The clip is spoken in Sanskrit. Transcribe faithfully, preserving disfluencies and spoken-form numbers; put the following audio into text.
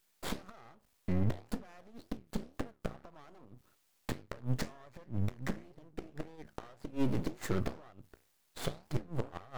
पञ्चाशत् डिग्री सेण्टिग्रेड् आसीत् इति श्रुतवान्, सत्यं वा?